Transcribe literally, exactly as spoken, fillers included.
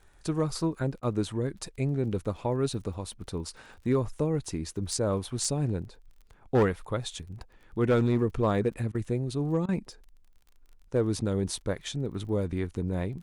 Doctor Russell and others wrote to England of the horrors of the hospitals. The authorities themselves were silent, or if questioned, would only reply that everything was all right. There was no inspection that was worthy of the name.